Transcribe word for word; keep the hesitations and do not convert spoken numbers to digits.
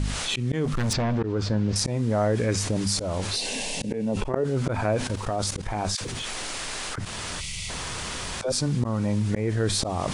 She knew Prince Andrew was in the same yard as themselves, and in a part of the hut across the passage. Incessant moaning made her sob.